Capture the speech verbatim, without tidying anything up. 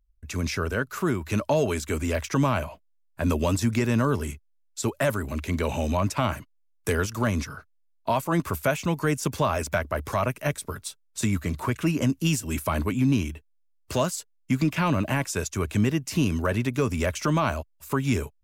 to ensure their crew can always go the extra mile, and the ones who get in early so everyone can go home on time. There's Grainger, offering professional-grade supplies backed by product experts so you can quickly and easily find what you need. Plus, you can count on access to a committed team ready to go the extra mile for you.